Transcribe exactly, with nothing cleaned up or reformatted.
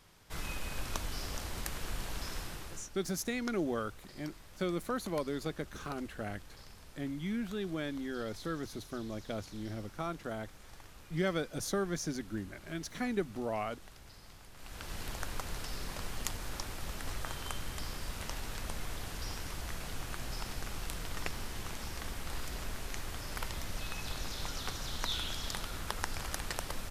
So it's a statement of work. And so the first of all, there's like a contract. And usually when you're a services firm like us and you have a contract, you have a, a services agreement. And it's kind of broad.